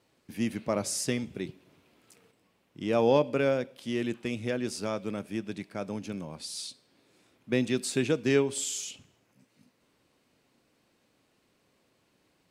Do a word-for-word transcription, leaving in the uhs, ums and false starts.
vive para sempre, e a obra que Ele tem realizado na vida de cada um de nós. Bendito seja Deus.